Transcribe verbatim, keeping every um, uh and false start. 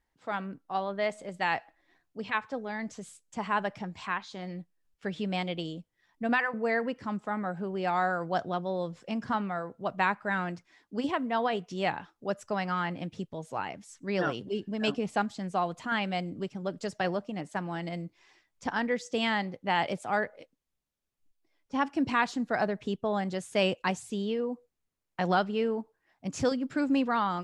from all of this is that we have to learn to, to have a compassion for humanity. No matter where we come from or who we are or what level of income or what background, we have no idea what's going on in people's lives. Really, no, we, we no. make assumptions all the time, and we can look just by looking at someone, and to understand that it's our, to have compassion for other people and just say, I see you, I love you until you prove me wrong.